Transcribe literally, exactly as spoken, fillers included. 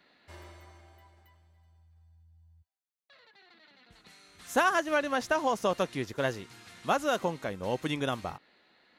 さあ始まりました放送特急ジコラジ。まずは今回のオープニングナンバー、